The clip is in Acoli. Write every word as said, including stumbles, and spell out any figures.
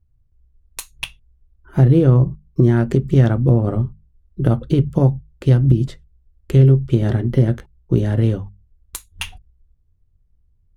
Aryo nyaka ki pyeraboro dok ipok ki abic kelo pyeradek wi aryo.